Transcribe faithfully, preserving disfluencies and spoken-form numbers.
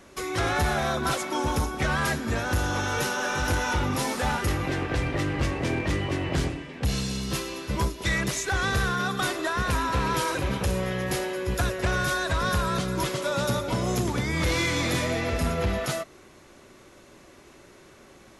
Emas bukannya mudah, mungkin selamanya takkan aku temui.